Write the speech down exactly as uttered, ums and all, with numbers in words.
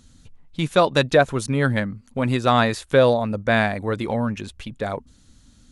He felt that death was near him when his eyes fell on the bag where the oranges peeped out.